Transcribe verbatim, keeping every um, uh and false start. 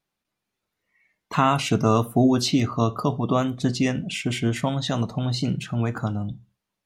它使得服务器和客户端之间实时双向的通信成为可能。